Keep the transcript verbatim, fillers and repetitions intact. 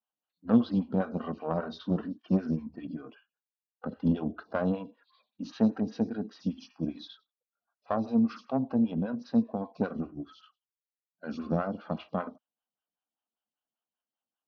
Não os impede de revelar a sua riqueza interior. Partilham o que têm e sentem-se agradecidos por isso. Fazem-no espontaneamente, sem qualquer rebuço. Ajudar faz parte.